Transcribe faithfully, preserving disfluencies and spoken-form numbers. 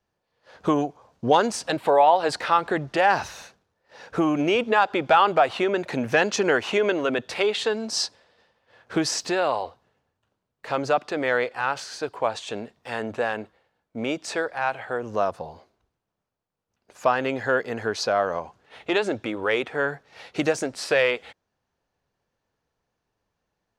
who once and for all has conquered death, who need not be bound by human convention or human limitations, who still comes up to Mary, asks a question, and then meets her at her level, finding her in her sorrow. He doesn't berate her. He doesn't say,